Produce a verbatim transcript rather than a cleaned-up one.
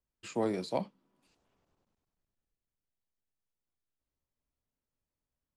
شوية صح؟